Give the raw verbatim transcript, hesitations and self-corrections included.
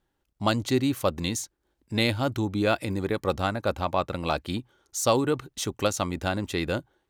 മഞ്ജരി ഫദ്നിസ്, നേഹ ധൂപിയ എന്നിവരെ പ്രധാന കഥാപാത്രങ്ങളാക്കി സൗരഭ് ശുക്ല സംവിധാനം ചെയ്ത്